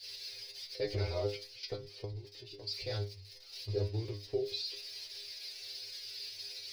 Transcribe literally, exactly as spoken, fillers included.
Eckehard stammt vermutlich aus Kärnten und er wurde Propst.